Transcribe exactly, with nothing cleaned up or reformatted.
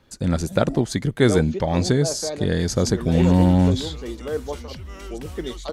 En las startups, sí creo que desde entonces, que es hace como unos